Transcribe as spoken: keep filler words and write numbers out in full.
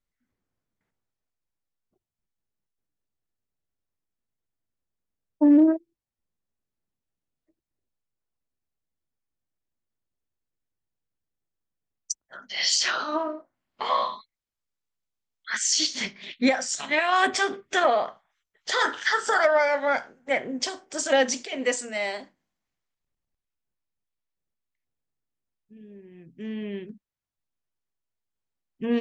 うん。でしょう。マジで。いや、それはちょっと、ちょっとそれはやばい。ね、ちょっとそれは事件ですね。うん、うん、う